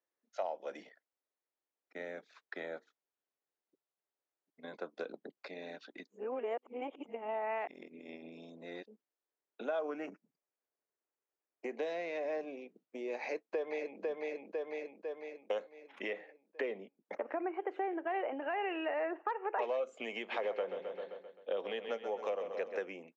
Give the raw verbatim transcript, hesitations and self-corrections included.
صعبة دي. كاف كاف. إنها تبدأ بالكاف. زولة نكدة. لا وليه كده يا قلبي حتة من ده من ده من ده من ده من تاني. طب كمل حتة شوية نغير نغير الحرف. طيب خلاص نجيب حاجة تانية. أغنية نجوى كرم كدابين.